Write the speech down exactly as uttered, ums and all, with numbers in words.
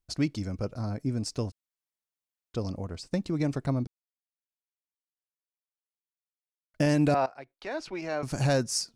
last week even, but uh, even still, still in order. So thank you again for coming. And uh, I guess we have had